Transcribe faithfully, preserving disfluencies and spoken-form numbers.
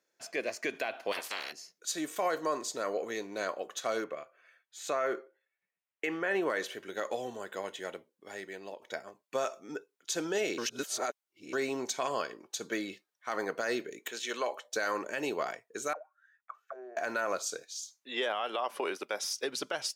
That's good. That's good dad points, that is. So you're five months now. What are we in now? October. So in many ways, people go, oh my God, you had a baby in lockdown. But to me, it's a dream time to be having a baby because you're locked down anyway. Is that a fair analysis? Yeah, I, I thought it was the best. It was the best